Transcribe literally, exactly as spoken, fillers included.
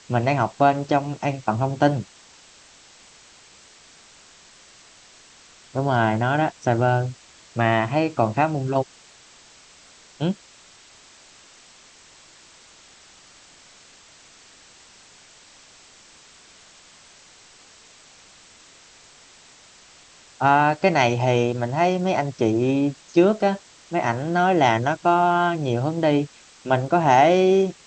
Mình đang học bên trong an toàn thông tin. Đúng rồi, nó đó, cyber. Mà thấy còn khá mông lung. Ừ? Ờ, cái này thì mình thấy mấy anh chị trước á, mấy ảnh nói là nó có nhiều hướng đi. Mình có thể